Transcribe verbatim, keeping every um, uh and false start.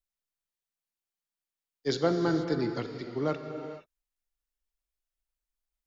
Es van mantenir particularment